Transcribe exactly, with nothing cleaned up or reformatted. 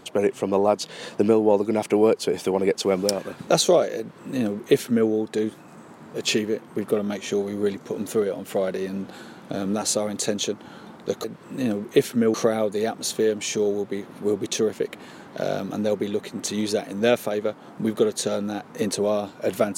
Spirit from the lads. The Millwall, they're going to have to work to it if they want to get to Wembley, aren't they? That's right. You know, if Millwall do achieve it, we've got to make sure we really put them through it on Friday, and um, that's our intention. The, you know, if Mill crowd, the atmosphere, I'm sure will be will be terrific, um, and they'll be looking to use that in their favour. We've got to turn that into our advantage.